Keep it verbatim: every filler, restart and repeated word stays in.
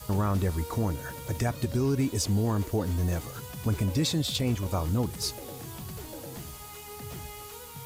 around every corner, adaptability is more important than ever. When conditions change without notice,